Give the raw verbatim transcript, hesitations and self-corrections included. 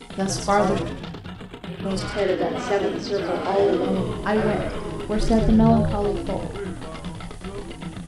Thus farther most head of that seventh circle all alone, I went, where sat the melancholy folk.